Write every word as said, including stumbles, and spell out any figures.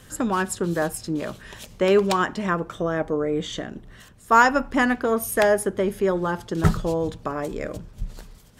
person wants to invest in you. They want to have a collaboration. Five of Pentacles says that they feel left in the cold by you.